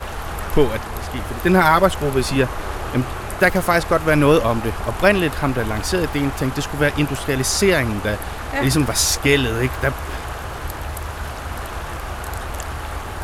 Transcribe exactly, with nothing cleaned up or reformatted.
på, at det sker. Fordi den her arbejdsgruppe siger, jamen, der kan faktisk godt være noget om det. Oprindeligt ham, der lancerede ideen, tænkte, det skulle være industrialiseringen, der ja. ligesom var skældet, ikke? Der